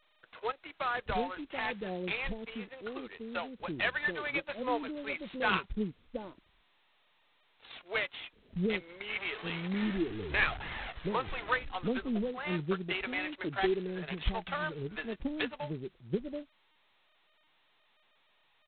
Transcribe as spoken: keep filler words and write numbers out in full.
twenty-five dollars, taxes and fees included. So whatever you're doing at this moment, please stop. Switch immediately. immediately. Now, monthly rate on the Monthly visible plan for data management practices and additional terms, visit visible. Visit visible.